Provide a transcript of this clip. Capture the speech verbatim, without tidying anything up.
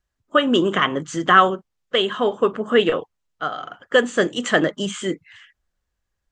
会敏感的知道背后会不会有呃更深一层的意思。